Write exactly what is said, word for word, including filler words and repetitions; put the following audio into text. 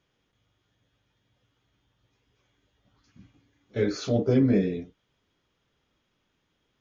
Elles sont aimées.